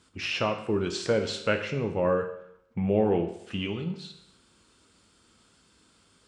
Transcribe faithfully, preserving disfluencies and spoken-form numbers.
We shop for the satisfaction of our moral feelings.